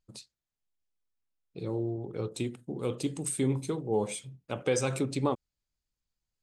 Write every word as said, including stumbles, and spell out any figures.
Eu, é o tipo, é o tipo de filme que eu gosto. Apesar que ultimamente